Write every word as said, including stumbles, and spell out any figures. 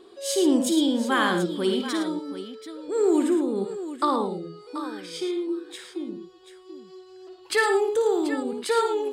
信尽晚回舟，误入藕花深处。争渡中